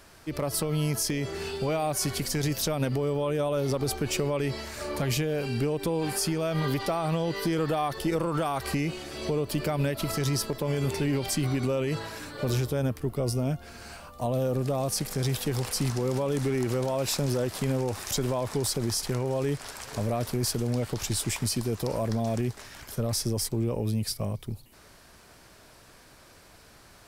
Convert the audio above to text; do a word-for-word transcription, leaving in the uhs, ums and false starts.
I pracovníci, vojáci, ti, kteří třeba nebojovali, ale zabezpečovali, takže bylo to cílem vytáhnout ty rodáky, rodáky, podotýkám ne ti, kteří potom v jednotlivých obcích bydleli, protože to je neprůkazné, ale rodáci, kteří v těch obcích bojovali, byli ve válečném zajetí nebo před válkou se vystěhovali a vrátili se domů jako příslušníci této armády, která se zasloužila o vznik státu.